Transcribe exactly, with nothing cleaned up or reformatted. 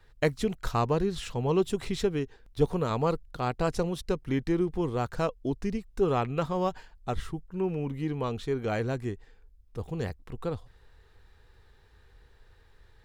একজন খাবারের সমালোচক হিসেবে, যখন আমার কাঁটা চামচটা প্লেটের উপর রাখা অতিরিক্ত রান্না হওয়া আর শুকনো মুরগির মাংসের গায়ে লাগে, তখন এক প্রকার।